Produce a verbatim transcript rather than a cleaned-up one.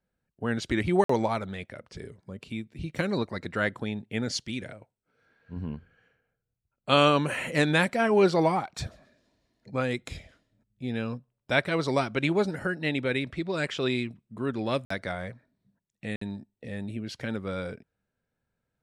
wearing a Speedo. He wore a lot of makeup too. Like he he kind of looked like a drag queen in a Speedo. Mm-hmm. Um, and that guy was a lot. Like, you know, that guy was a lot, but he wasn't hurting anybody. People actually grew to love that guy, and and he was kind of a